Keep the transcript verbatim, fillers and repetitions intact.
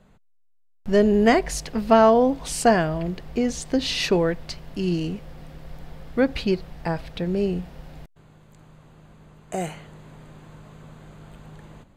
The next vowel sound is the short E. Repeat after me. E,